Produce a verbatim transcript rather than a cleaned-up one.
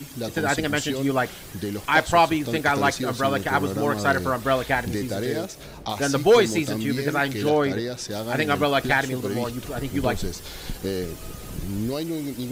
I think I mentioned to you, like, I probably think I liked Umbrella Academy. I was more excited for Umbrella Academy season two than The Boys season two because I enjoyed, I think, Umbrella Academy a little bit more. You, I think you liked it.